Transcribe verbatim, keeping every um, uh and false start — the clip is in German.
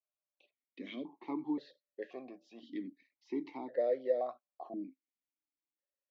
Der Hauptcampus befindet sich im Setagaya-ku.